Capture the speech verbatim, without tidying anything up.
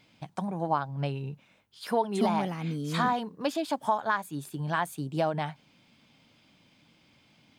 ต้องระวังในช่วงนี้แหละใช่ไม่ใช่เฉพาะราศีสิงห์ราศีเดียวนะ